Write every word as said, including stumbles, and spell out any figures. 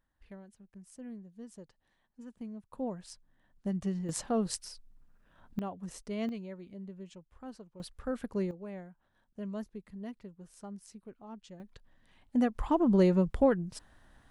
appearance of considering the visit as a thing of course than did his hosts. Notwithstanding every individual present was perfectly aware that it must be connected with some secret object, and that probably of importance.